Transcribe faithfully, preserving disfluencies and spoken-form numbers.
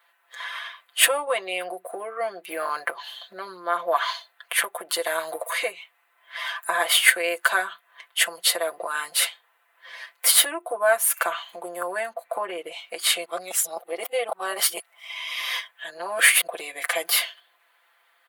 Choowe ningukuurra omu byondo n'omu mahwa ky'okugira nguhwe aha kicweka ky'omukira gwangye. Tikirikubaasika ngu nyowe nkukorere ekintu n'oshushwe nikureebeka gye.